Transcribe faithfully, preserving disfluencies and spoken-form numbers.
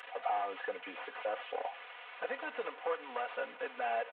of how it's going to be successful. I think that's an important lesson in that